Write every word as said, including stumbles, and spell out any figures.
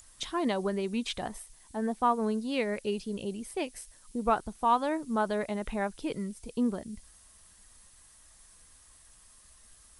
China when they reached us, and the following year, eighteen eighty-six, we brought the father, mother, and a pair of kittens to England.